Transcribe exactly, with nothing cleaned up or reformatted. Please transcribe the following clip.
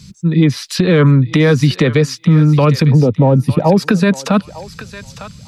ist, ähm, der sich der Westen neunzehnhundertneunzig ausgesetzt hat.